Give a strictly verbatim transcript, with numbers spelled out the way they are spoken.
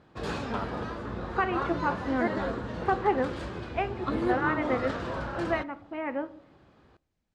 Parayı çöp atmıyoruz. Satarız. En kötü zarar ederiz. Üzerine koyarız.